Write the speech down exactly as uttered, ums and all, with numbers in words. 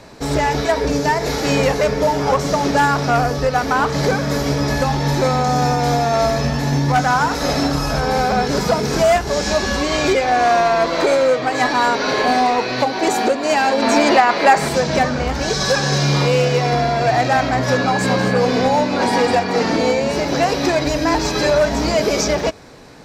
C'est un terminal qui répond aux standards de la marque. Donc euh, voilà, euh, nous sommes fiers aujourd'hui euh, que qu'on puisse donner à Audi la place qu'elle mérite. Et euh, elle a maintenant son showroom, ses ateliers. C'est vrai que l'image de Audi, elle est gérée